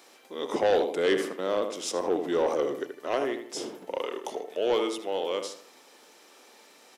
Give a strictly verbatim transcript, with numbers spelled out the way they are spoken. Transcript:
I'm gonna call it a day for now. Just I hope you all have a good night. Probably record more of this, more or less.